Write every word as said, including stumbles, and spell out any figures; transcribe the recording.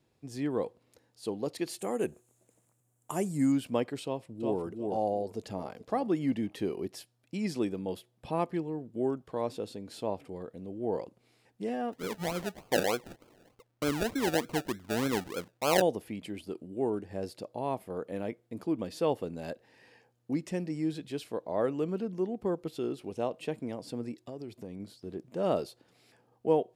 zero. So let's get started. I use Microsoft Word, Word all the time. Probably you do too. It's easily the most popular word processing software in the world. Yeah, it has its faults, and maybe I don't take advantage of all the features that Word has to offer, and I include myself in that. We tend to use it just for our limited little purposes without checking out some of the other things that it does. Well,